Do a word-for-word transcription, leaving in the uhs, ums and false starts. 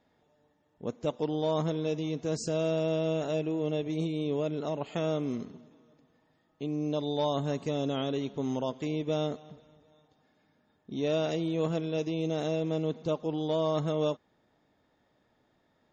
واتقوا الله الذي تساءلون به والأرحام إن الله كان عليكم رقيبا يا أيها الذين آمنوا اتقوا الله